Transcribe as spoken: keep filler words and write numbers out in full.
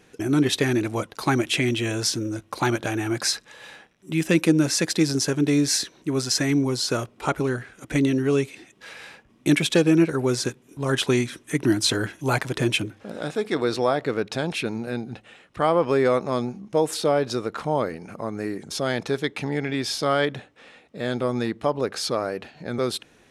an understanding of what climate change is and the climate dynamics. Do you think in the sixties and seventies it was the same? Was uh, popular opinion really interested in it, or was it largely ignorance or lack of attention? I think it was lack of attention, and probably on, on both sides of the coin, on the scientific community's side and on the public side. And those